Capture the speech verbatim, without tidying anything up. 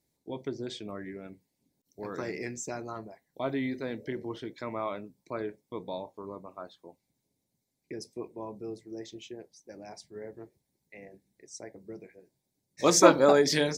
What position are you in? Or I play in? inside linebacker. Why do you think people should come out and play football for Lebanon High School? Because football builds relationships that last forever, and it's like a brotherhood. What's up, L H S?